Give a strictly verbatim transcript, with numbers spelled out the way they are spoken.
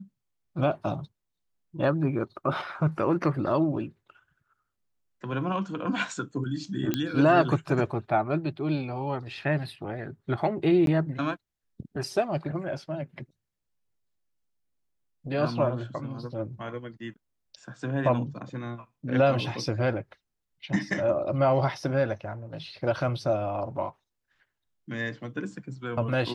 لا يا ابني كنت- انت قلته في الاول. طب لما انا قلت في الاول ما حسبتهوليش ليه ليه لا الرزاله؟ كنت كنت عمال بتقول اللي هو مش فاهم السؤال، لحوم ايه يا ابني؟ سمك. السمك، لحوم الاسماك دي لا ما اسرع من اعرفش، بس لحوم معلومه الانسان. معلومه جديده. بس احسبها لي طب نقطه عشان انا تعبت لا وانا مش بفكر. هحسبها لك. مش هحس... ما هو هحسبها لك يا عم، ماشي كده خمسة أربعة. ماشي، ما انت لسه كسبان طب برضه. ماشي.